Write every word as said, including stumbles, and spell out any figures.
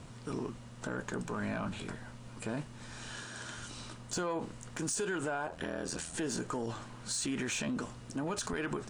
little darker brown here. Okay, so consider that as a physical cedar shingle. Now what's great about